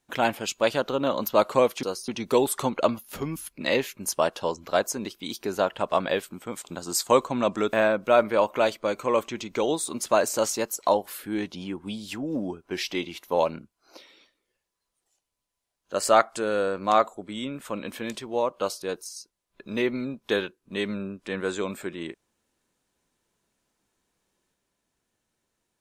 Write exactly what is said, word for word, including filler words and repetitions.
kleinen Versprecher drinne, und zwar Call of Duty Ghosts kommt am fünften elften zweitausenddreizehn, nicht wie ich gesagt habe am elften fünften, das ist vollkommener Blödsinn. Äh, bleiben wir auch gleich bei Call of Duty Ghosts, und zwar ist das jetzt auch für die Wii U bestätigt worden. Das sagte Mark Rubin von Infinity Ward, dass jetzt neben der neben den Versionen für die